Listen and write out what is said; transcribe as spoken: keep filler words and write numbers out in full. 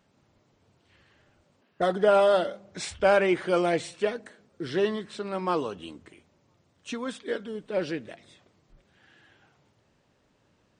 Когда старый холостяк женится на молоденькой, чего следует ожидать?